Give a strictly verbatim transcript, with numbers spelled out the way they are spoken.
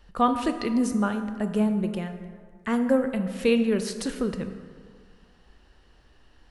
Conflict in his mind again began. Anger and failure stifled him.